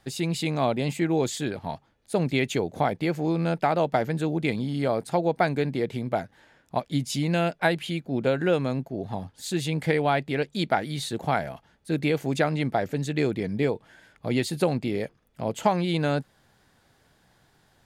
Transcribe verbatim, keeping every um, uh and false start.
欣兴哦连续弱势哈、哦，重跌九块，跌幅呢达到百分之五点一哦，超过半根跌停板哦，以及呢 I P 股的热门股哈、哦，世芯 K Y 跌了一百一十块哦，这个跌幅将近百分之六点六哦，也是重跌哦，创意呢。